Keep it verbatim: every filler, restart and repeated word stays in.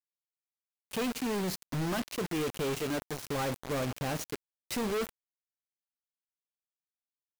Cage used much of the occasion of this live broadcast to work